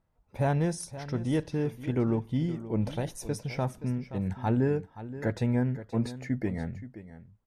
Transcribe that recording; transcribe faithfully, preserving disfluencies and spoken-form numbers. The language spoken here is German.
Pernice studierte Philologie und Rechtswissenschaften in Halle, Göttingen und Tübingen.